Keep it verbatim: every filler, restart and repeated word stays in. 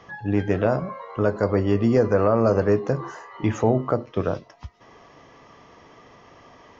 Liderà la cavalleria de l'ala dreta i fou capturat.